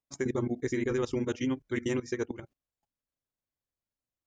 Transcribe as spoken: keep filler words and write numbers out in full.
di bambù che si ricadeva su un bacino ripieno di segatura.